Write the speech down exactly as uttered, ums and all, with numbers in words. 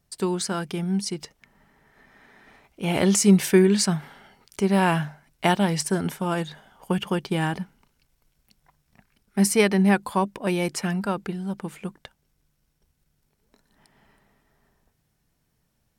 stå sig og gemme sit, ja, alle sine følelser. Det der er der i stedet for et rødt, rødt hjerte. Man ser den her krop og jage tanker og billeder på flugt.